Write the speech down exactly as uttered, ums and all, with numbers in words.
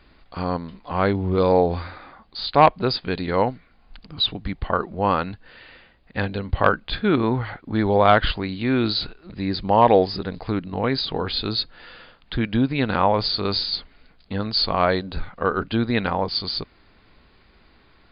um, I will stop this video. This will be part one. And in part two, we will actually use these models that include noise sources to do the analysis inside, or, or do the analysis